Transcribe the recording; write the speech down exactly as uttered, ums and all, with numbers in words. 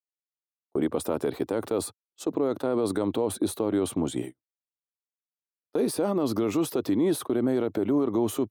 kurį pastatė architektas, suprojektavęs gamtos istorijos muziejų. Tai senas gražus statinys, kuriame yra pelių ir gausų